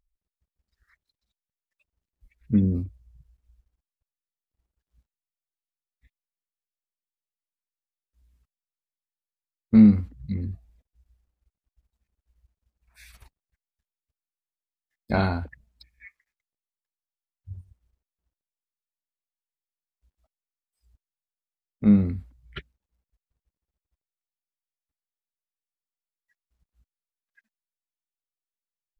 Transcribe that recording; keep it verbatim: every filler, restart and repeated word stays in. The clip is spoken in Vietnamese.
Ừm. Ừm, ừm. À. Ừm.